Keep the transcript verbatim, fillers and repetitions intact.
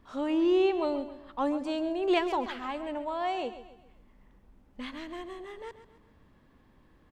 เฮ้ยมึงเอาจริงๆนี่เลี้ยงส่งท้ายกันเลยนะเว้ยน่าน่าน่าน่าน่า